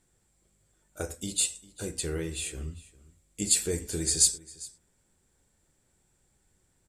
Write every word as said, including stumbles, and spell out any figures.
At each iteration, each vector is